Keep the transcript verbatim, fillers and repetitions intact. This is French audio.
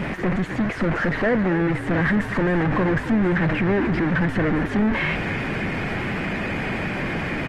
statistiques sont très faibles, mais ça reste quand même encore aussi miraculeux grâce à la médecine.